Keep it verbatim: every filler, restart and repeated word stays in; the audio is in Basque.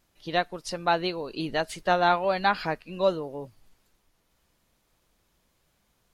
Irakurtzen badigu idatzita dagoena jakingo dugu.